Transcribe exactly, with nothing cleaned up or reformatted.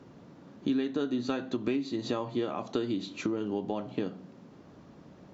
He later decided to base himself here after his children were born here.